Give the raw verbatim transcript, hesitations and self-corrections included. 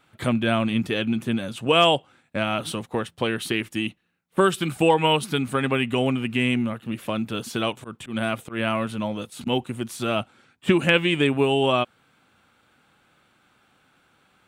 come down into Edmonton as well. Uh, so, of course, player safety first and foremost. And for anybody going to the game, it can be fun to sit out for two and a half, three hours and all that smoke. If it's uh, too heavy, they will uh,